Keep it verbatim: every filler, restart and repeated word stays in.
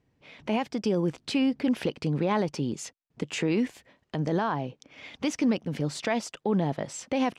They have to deal with two conflicting realities, the truth and the lie. This can make them feel stressed or nervous. They have